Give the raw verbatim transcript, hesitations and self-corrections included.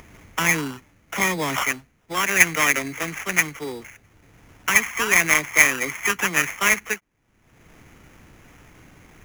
that is, car washing, watering gardens and swimming pools. I C M S A is seeking a five percent